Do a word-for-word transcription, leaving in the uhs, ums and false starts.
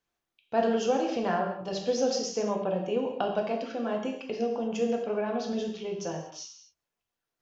Per a l'usuari final, després del sistema operatiu, el paquet ofimàtic és el conjunt de programes més utilitzats.